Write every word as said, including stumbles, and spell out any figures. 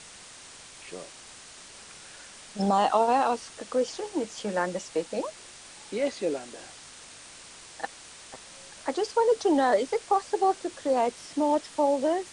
Sure. May I ask a question? It's Yolanda speaking. Yes, Yolanda. I just wanted to know, is it possible to create smart folders